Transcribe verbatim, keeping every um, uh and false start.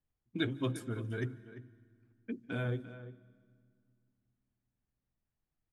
Eu boto fé, velho. Ai,